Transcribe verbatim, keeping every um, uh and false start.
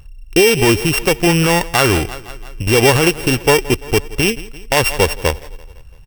এই বৈশিষ্ট্যপূৰ্ণ আৰু ব্যৱহাৰিক শিল্পৰ উৎপত্তি অস্পষ্ট।